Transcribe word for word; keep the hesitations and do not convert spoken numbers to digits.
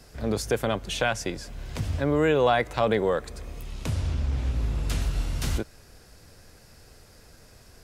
and to stiffen up the chassis. And we really liked how they worked.